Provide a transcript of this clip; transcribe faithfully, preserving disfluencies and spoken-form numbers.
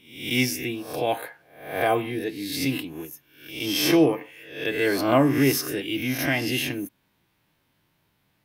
is the clock value that you're syncing with. In short, that there is no risk that if you transition